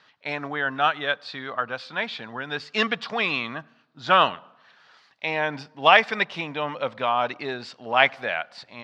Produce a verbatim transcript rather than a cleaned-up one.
and we are not yet to our destination. We're in this in-between zone. And life in the kingdom of God is like that.